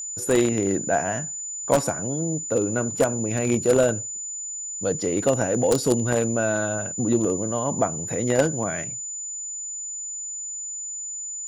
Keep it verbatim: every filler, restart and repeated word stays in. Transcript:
thì đã có sẵn từ năm trăm mười hai gi-ga-bai trở lên, và chị có thể bổ sung thêm uh, dung lượng của nó bằng thẻ nhớ ngoài.